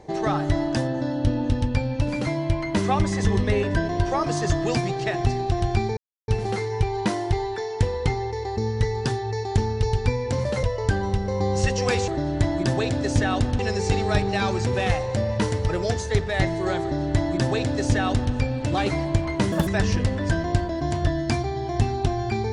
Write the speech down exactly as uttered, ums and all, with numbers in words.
Pride. Promises were made, promises will be kept. The situation, we wait this out, and in the city right now is bad, but it won't stay bad forever. We wait this out like professionals.